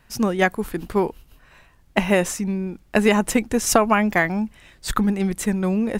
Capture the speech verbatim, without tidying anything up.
sådan noget, jeg kunne finde på at have sin... Altså, jeg har tænkt det så mange gange. Skulle man invitere nogen af